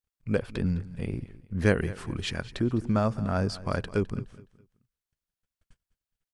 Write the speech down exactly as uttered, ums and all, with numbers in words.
left in a very foolish attitude with mouth and eyes wide open.